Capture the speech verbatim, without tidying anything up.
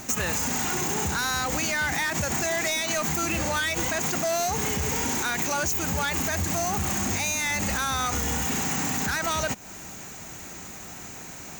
Uh, we are at the third annual Food and Wine Festival, uh, Close Food and Wine Festival, and um, I'm all about